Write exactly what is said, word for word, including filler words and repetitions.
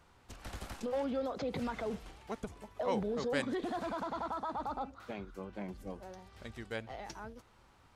No, you're not taking my kill. What the fuck? Oh, oh Ben. Thanks, bro. Thanks, bro. Thank you, Ben. Uh,